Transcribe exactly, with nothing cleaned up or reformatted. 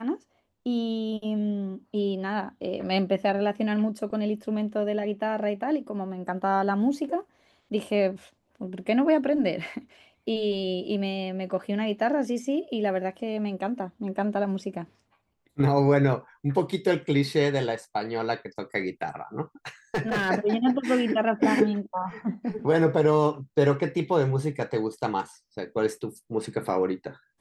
Y, y nada, eh, me empecé a relacionar mucho con el instrumento de la guitarra y tal, y como me encantaba la música, dije, "Pf, ¿por qué no voy a aprender?" Y, y me, me cogí una guitarra, sí, sí, y la verdad es que me encanta, me encanta la música. No, bueno, un poquito el cliché de la española que toca guitarra, ¿no? Nada, pero yo no toco guitarra flamenca. Bueno, pero, pero ¿qué tipo de música te gusta más? O sea, ¿cuál es tu música favorita?